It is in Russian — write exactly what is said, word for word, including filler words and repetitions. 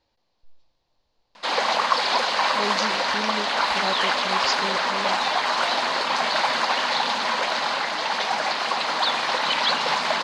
Найди фильм «Пираты Карибского моря».